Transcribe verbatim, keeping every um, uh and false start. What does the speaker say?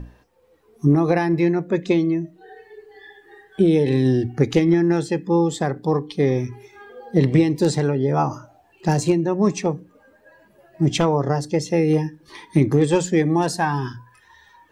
uno grande y uno pequeño, y el pequeño no se pudo usar porque el viento se lo llevaba. Está haciendo mucho, mucha borrasca ese día. Incluso subimos a,